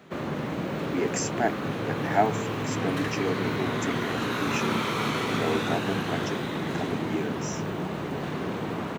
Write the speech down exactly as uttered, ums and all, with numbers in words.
We expect that health expenditure may overtake education in our government budget in coming years.